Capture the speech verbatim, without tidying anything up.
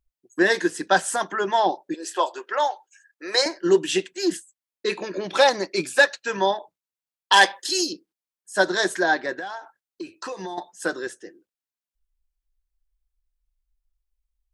vous verrez que c'est pas simplement une histoire de plan, mais l'objectif est qu'on comprenne exactement à qui s'adresse la Haggadah et comment s'adresse-t-elle.